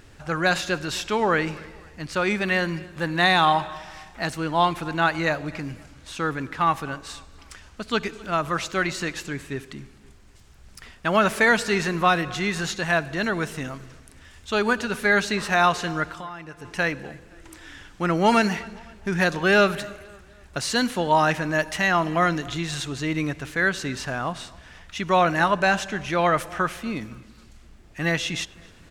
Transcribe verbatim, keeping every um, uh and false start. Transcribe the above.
the rest of the story. And so even in the now, as we long for the not yet, we can serve in confidence. Let's look at uh, verse thirty-six through fifty. Now one of the Pharisees invited Jesus to have dinner with him. So he went to the Pharisee's house and reclined at the table. When a woman who had lived a sinful life in that town learned that Jesus was eating at the Pharisee's house, she brought an alabaster jar of perfume. And as she